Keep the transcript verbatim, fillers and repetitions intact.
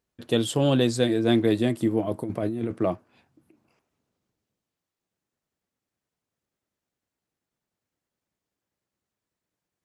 Quels sont les in- ingrédients qui vont accompagner le plat?